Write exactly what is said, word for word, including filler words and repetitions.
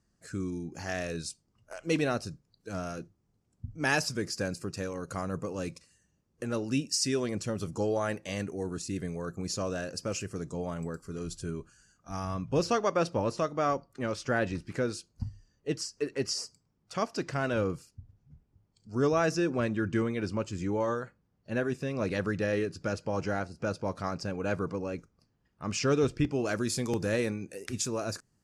who has maybe not to uh, massive extents for Taylor O'Connor, but like an elite ceiling in terms of goal line and or receiving work. And we saw that especially for the goal line work for those two. Um, but let's talk about best ball. Let's talk about, you know, strategies, because it's, it, it's tough to kind of realize it when you're doing it as much as you are and everything. Like every day it's best ball draft, it's best ball content, whatever. But like, I'm sure there's people every single day and each of the last